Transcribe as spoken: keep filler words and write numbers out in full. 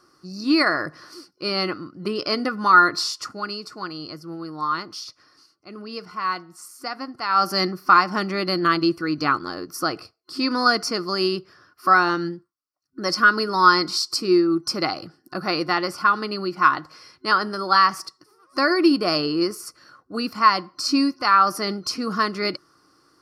year. In the end of March twenty twenty is when we launched, and we have had seven thousand five hundred ninety-three downloads, like cumulatively from the time we launched to today. Okay, that is how many we've had. Now, in the last thirty days, we've had two thousand two hundred